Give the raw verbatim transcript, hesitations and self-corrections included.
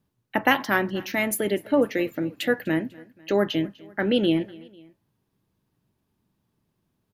At that time he translated poetry from Turkmen, Georgian, Armenian,